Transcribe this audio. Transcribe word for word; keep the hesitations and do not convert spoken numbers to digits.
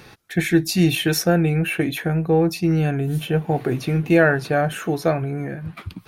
这是继十三陵水泉沟纪念林之后北京第二家树葬陵园。